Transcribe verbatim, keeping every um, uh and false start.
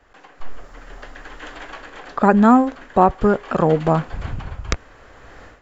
канал папы роба